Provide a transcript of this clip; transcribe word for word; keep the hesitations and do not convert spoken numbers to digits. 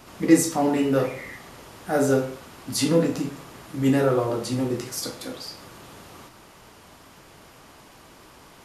It is found in the as a xenolithic mineral or xenolithic structures.